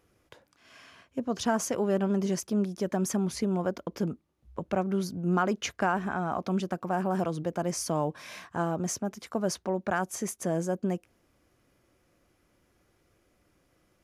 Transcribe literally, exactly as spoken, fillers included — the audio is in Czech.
Je potřeba si uvědomit, že s tím dítětem se musí mluvit od opravdu z malička o tom, že takovéhle hrozby tady jsou. My jsme teďko ve spolupráci s C Z N I C